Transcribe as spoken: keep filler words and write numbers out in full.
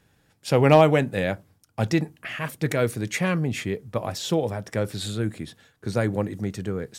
So when I went there, I didn't have to go for the championship, but I sort of had to go for Suzuki's because they wanted me to do it.